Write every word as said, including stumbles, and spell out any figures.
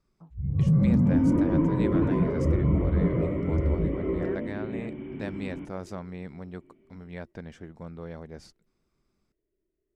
És miért ez? Tehát nyilván nehéz ezt ilyenkor gondolni, vagy mérlegelni, de miért az, ami mondjuk, ami miatt ön is úgy gondolja, hogy ez